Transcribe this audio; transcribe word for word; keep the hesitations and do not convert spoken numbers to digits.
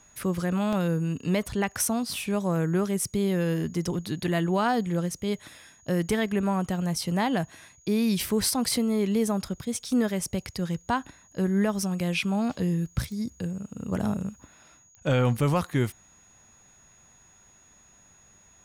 Il faut vraiment euh, mettre l'accent sur euh, le respect euh, des, de, de la loi, le respect euh, des règlements internationaux, et il faut sanctionner les entreprises qui ne respecteraient pas euh, leurs engagements euh, pris. Euh, voilà. Euh, on peut voir que